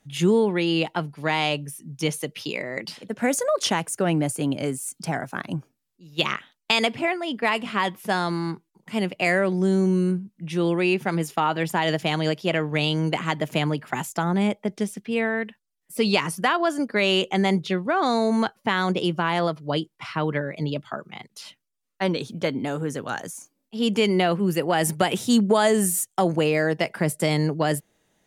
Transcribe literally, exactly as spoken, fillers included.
jewelry of Greg's disappeared. The personal checks going missing is terrifying. Yeah. And apparently Greg had some kind of heirloom jewelry from his father's side of the family. Like he had a ring that had the family crest on it that disappeared. So yeah, so that wasn't great. And then Jerome found a vial of white powder in the apartment. And he didn't know whose it was. He didn't know whose it was, but he was aware that Kristen was